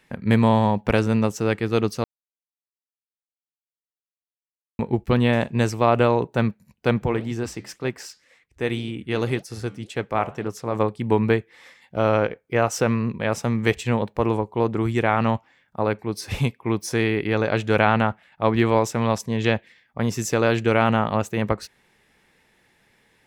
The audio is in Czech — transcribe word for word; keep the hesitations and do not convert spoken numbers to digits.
mimo prezentace, tak je to docela úplně nezvládal temp, tempo lidí ze Six Clicks, který jeli, co se týče party, docela velký bomby. Já jsem, já jsem většinou odpadl okolo druhý ráno, ale kluci, kluci jeli až do rána a obdivoval jsem vlastně, že oni sice jeli až do rána, ale stejně pak